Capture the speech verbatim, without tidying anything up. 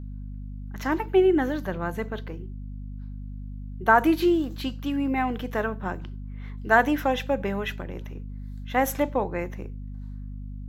अचानक मेरी नज़र दरवाजे पर गई। दादी जी, चीखती हुई मैं उनकी तरफ भागी। दादी फर्श पर बेहोश पड़े थे, शायद स्लिप हो गए थे।